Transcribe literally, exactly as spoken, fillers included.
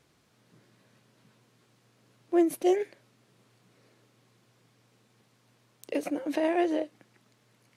Winston? It's not fair, is it?